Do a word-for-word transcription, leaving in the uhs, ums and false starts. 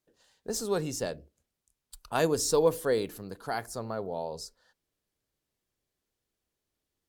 This is what he said. I was so afraid from the cracks on my walls